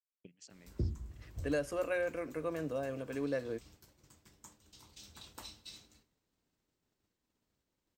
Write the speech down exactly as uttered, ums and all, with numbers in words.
mis amigos. Te la súper re re recomiendo, ¿eh? Es una película que